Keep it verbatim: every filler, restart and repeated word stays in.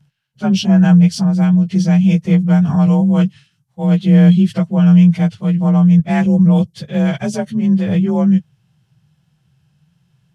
Nem is nagyon emlékszem az elmúlt tizenhét évben arról, hogy, hogy hívtak volna minket, hogy valami elromlott. Ezek mind jól működnek.